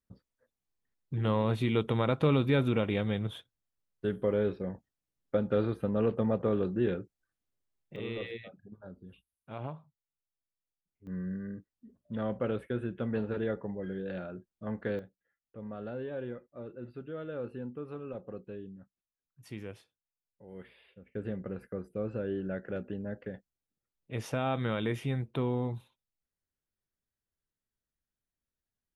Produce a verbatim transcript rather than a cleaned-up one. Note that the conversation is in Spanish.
No, si lo tomara todos los días duraría menos. Sí, por eso. Pero entonces usted no lo toma todos los días, solo los toma Eh, al gimnasio. ajá. Mm, no, pero es que sí también sería como lo ideal. Aunque tomarla a diario, ah, el suyo vale doscientos solo la proteína. Sisas. Uy, es que siempre es costosa y la creatina que. Esa me vale ciento,